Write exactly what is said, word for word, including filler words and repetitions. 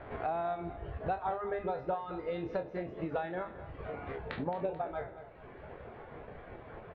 um, that Iron Man was done in Substance Designer, modeled by my